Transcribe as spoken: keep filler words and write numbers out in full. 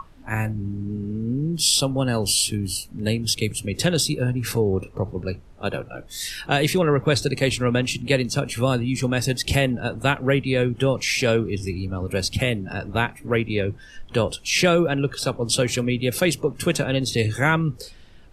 and someone else whose name escapes me. Tennessee Ernie Ford, probably. I don't know. Uh, if you want to request dedication or a mention, get in touch via the usual methods. Ken at that radio dot show is the email address. Ken at that radio dot show. And look us up on social media, Facebook, Twitter and Instagram.